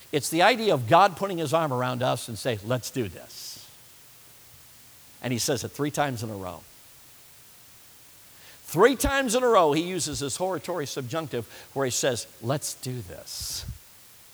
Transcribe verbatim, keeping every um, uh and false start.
It's the idea of God putting his arm around us and saying, let's do this. And he says it three times in a row. Three times in a row, he uses this hortatory subjunctive where he says, let's do this.